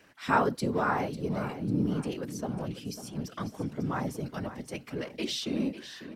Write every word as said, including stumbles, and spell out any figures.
how do I, you know, mediate with someone who seems uncompromising on a particular issue?